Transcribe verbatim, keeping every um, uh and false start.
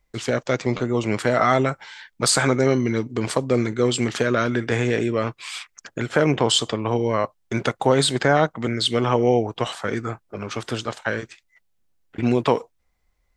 الفئة بتاعتي ممكن اتجوز من فئة اعلى. بس احنا دايما بن- بنفضل نتجوز من الفئة الاقل، اللي هي ايه بقى؟ الفئة المتوسطة، اللي هو انت الكويس بتاعك بالنسبة لها واو تحفة، ايه ده، انا ما شفتش ده في حياتي. المتو...